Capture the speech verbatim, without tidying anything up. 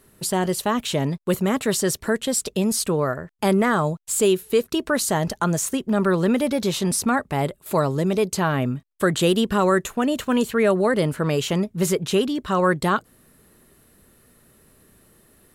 satisfaction with mattresses purchased in-store. And now, save fifty percent on the Sleep Number Limited Edition Smart Bed for a limited time. For J D Power twenty twenty-three award information, visit j d power dot com.